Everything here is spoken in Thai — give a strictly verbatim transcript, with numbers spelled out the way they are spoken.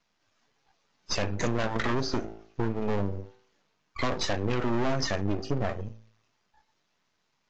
ฉันกำลังรู้สึกงุนงงเพราะฉันไม่รู้ว่าฉันอยู่ที่ไหน